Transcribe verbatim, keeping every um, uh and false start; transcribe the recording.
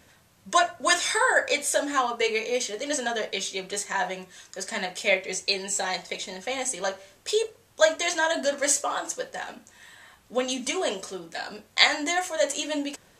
But with her, it's somehow a bigger issue. I think there's another issue of just having those kind of characters in science fiction and fantasy. Like, peop, like there's not a good response with them when you do include them. And therefore, that's even because